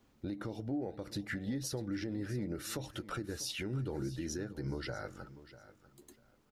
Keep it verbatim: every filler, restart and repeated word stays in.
Les corbeaux en particulier semblent générer une forte prédation dans le désert des Mojaves.